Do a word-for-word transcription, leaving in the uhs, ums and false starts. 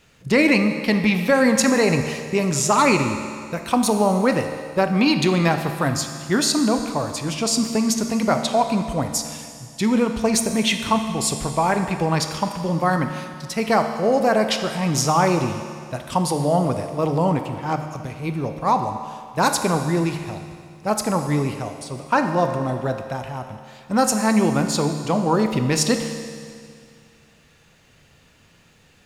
Dating can be very intimidating. The anxiety that comes along with it, that me doing that for friends. Here's some note cards. Here's just some things to think about, talking points. Do it at a place that makes you comfortable, so providing people a nice, comfortable environment to take out all that extra anxiety that comes along with it, let alone if you have a behavioral problem, that's going to really help. That's going to really help. So I loved when I read that that happened. And that's an annual event, so don't worry if you missed it.